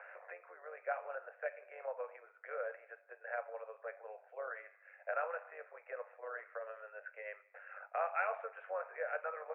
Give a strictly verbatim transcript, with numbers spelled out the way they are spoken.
I don't think we really got one in the second game, although he was good. He just didn't have one of those like little flurries. And I want to see if we get a flurry from him in this game. Uh, I also just want to see another look